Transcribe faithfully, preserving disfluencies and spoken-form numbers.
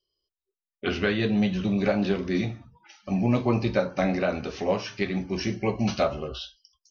Es veia enmig d'un gran jardí amb una quantitat tan gran de flors que era impossible comptar-les.